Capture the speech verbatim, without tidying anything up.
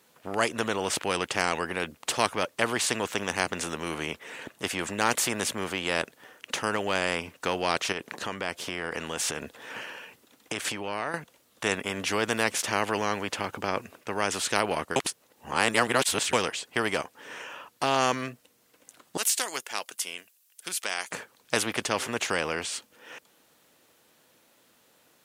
right in the middle of Spoiler Town. We're going to talk about every single thing that happens in the movie. If you have not seen this movie yet, turn away, go watch it, come back here and listen. If you are, then enjoy the next however long we talk about The Rise of Skywalker. Oops, I'm going to start spoilers. Here we go. Um, let's start with Palpatine, who's back, as we could tell from the trailers.